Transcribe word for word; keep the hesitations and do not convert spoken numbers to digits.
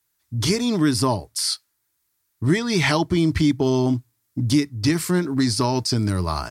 getting results, really helping people get different results in their lives.